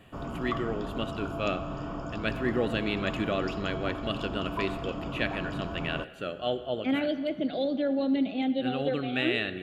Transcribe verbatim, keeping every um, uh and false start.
Three girls must have, uh, and by three girls I mean my two daughters and my wife, must have done a Facebook check-in or something at it. So I'll, I'll look. And I was with an older woman and an, an older, older man. man.